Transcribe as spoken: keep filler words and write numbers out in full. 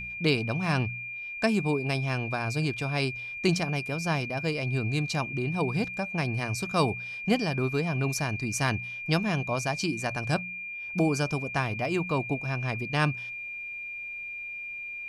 để đóng hàng. Các hiệp hội ngành hàng và doanh nghiệp cho hay, tình trạng này kéo dài đã gây ảnh hưởng nghiêm trọng đến hầu hết các ngành hàng xuất khẩu, nhất là đối với hàng nông sản, thủy sản, nhóm hàng có giá trị gia tăng thấp. Bộ Giao thông Vận tải đã yêu cầu Cục Hàng hải Việt Nam